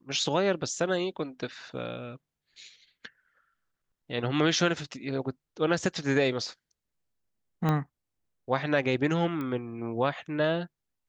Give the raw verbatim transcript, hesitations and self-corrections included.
مش صغير، بس انا ايه كنت في، يعني هم مش وانا في ابتدائي، كنت وانا ست ابتدائي مثلا، امم. واحنا جايبينهم من واحنا